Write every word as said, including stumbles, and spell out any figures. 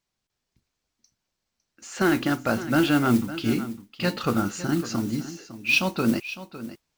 cinq impasse Benjamin Bouquet, quatre-vingt-cinq, cent dix Chantonnay